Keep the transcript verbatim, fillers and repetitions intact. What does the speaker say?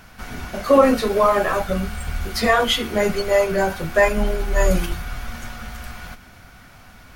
According to Warren Upham, the township may be named after Bangor, Maine.